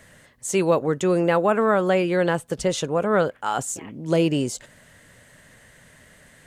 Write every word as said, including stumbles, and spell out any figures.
see what we're doing. Now, what are our ladies, you're an esthetician, what are us yes. ladies